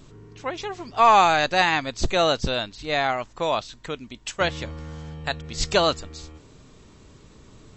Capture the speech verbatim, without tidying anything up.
Treasure from... Oh, damn, it's skeletons. Yeah, of course. It couldn't be treasure. It had to be skeletons.